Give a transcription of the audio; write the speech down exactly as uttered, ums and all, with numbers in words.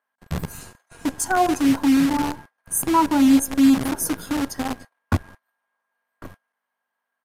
The Townsend Honeywell smuggling is being prosecuted.